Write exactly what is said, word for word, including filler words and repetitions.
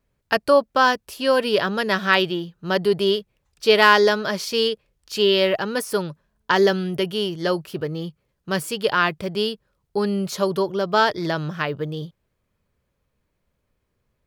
ꯑꯇꯣꯞꯄ ꯊꯤꯑꯣꯔꯤ ꯑꯃꯅ ꯍꯥꯏꯔꯤ ꯃꯗꯨꯗꯤ ꯆꯦꯔꯥꯂꯝ ꯑꯁꯤ ꯆꯦꯔ ꯑꯃꯁꯨꯡ ꯑꯂꯝꯗꯒꯤ ꯂꯧꯈꯤꯕꯅꯤ, ꯃꯁꯤꯒꯤ ꯑꯔꯊꯗꯤ ꯎꯟ ꯁꯧꯗꯣꯛꯂꯕ ꯂꯝ ꯍꯥꯏꯕꯅꯤ꯫